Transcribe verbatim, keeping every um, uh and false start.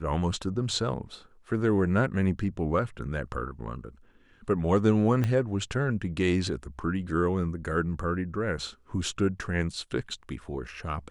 almost to themselves, for there were not many people left in that part of London. But more than one head was turned to gaze at the pretty girl in the garden-party dress, who stood transfixed before shop